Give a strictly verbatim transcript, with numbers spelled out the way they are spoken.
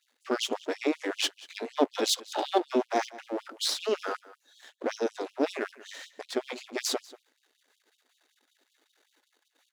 personal behaviors can help us all go back towards sooner rather than later until we can get some